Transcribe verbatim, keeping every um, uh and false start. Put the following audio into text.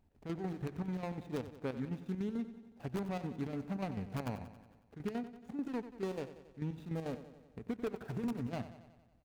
결국 대통령실에, 그러니까 윤심이 작용한 이런 상황에서 그게 순조롭게 윤심의 뜻대로 가지느냐,